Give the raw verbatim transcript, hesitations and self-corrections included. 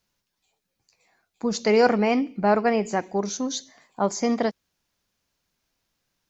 Posteriorment va organitzar cursos als centres